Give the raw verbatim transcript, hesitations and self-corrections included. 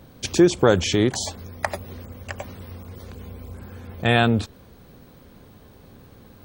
two spreadsheets, and